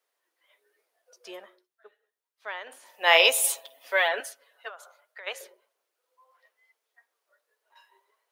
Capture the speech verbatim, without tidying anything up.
Deanna. Friends. Nice. Friends. Who else? Grace.